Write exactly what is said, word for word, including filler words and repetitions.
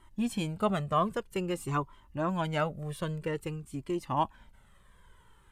以前國民黨執政嘅時候，兩岸有互信嘅政治基礎。